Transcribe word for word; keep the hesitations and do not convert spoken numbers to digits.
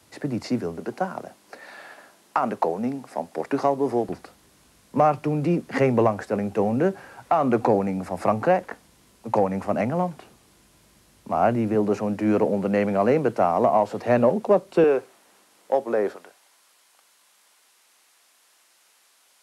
expeditie wilde betalen. Aan de koning van Portugal bijvoorbeeld. Maar toen die geen belangstelling toonde, aan de koning van Frankrijk, de koning van Engeland. Maar die wilde zo'n dure onderneming alleen betalen als het hen ook wat uh, opleverde.